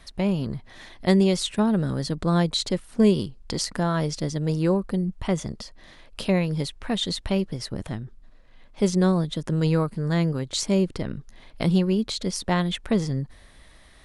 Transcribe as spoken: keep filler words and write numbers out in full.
Spain, and the astronomer was obliged to flee, disguised as a Majorcan peasant, carrying his precious papers with him. His knowledge of the Majorcan language saved him, and he reached a Spanish prison